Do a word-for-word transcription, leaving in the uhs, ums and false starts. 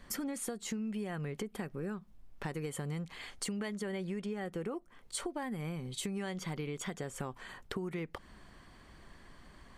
손을 써 준비함을 뜻하고요. 바둑에서는 중반전에 유리하도록 초반에 중요한 자리를 찾아서 돌을